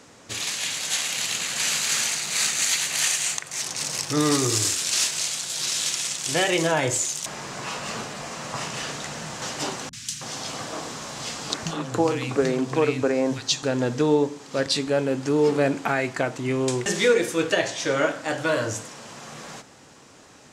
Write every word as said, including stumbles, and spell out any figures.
Hmm. Very nice. Poor brain, poor brain. What you gonna do? What you gonna do when I cut you? This beautiful texture advanced.